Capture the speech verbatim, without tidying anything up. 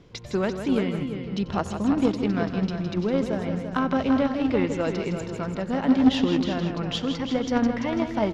zu erzielen. Die Passform wird immer individuell sein, aber in der Regel sollte insbesondere an den Schultern und Schulterblättern keine Falten